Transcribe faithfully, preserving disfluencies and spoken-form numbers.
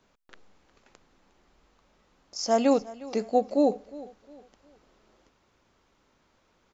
салют ты ку ку